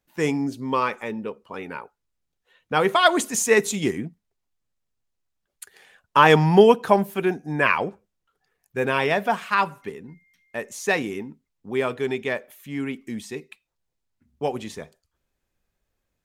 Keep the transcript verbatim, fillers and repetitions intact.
things might end up playing out. Now, if I was to say to you, I am more confident now than I ever have been at saying we are going to get Fury Usyk, what would you say?